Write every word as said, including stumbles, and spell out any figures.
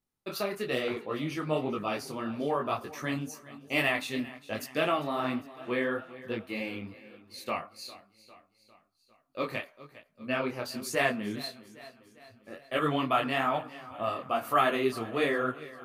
Website today or use your mobile device to learn more about the trends and action. That's BetOnline, where the game starts. Okay, now we have some sad news. Everyone by now, uh, by Friday, is aware